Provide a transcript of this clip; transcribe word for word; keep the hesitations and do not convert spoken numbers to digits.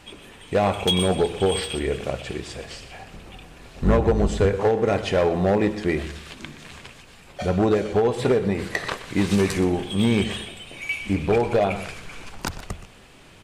jako mnogo poštuje, braćo i sestre. Mnogo mu se obraća u molitvi da bude posrednik između njih i Boga